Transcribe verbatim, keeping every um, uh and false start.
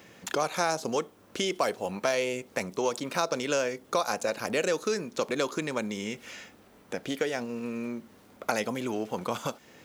ก็ถ้าสมมติพี่ปล่อยผมไปแต่งตัวกินข้าวตอนนี้เลยก็อาจจะถ่ายได้เร็วขึ้นจบได้เร็วขึ้นในวันนี้แต่พี่ก็ยังอะไรก็ไม่รู้ผมก็